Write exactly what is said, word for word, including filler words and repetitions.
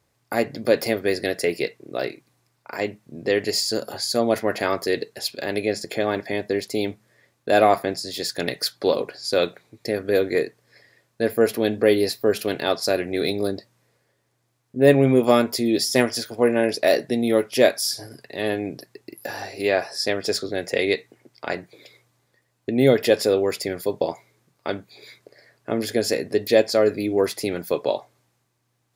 I but Tampa Bay is going to take it. Like I, they're just so, so much more talented, and against the Carolina Panthers team, that offense is just going to explode. So Tampa Bay will get their first win, Brady's first win outside of New England. Then we move on to San Francisco forty-niners at the New York Jets. And, uh, yeah, San Francisco's going to take it. I, the New York Jets are the worst team in football. I'm, I'm just going to say the Jets are the worst team in football.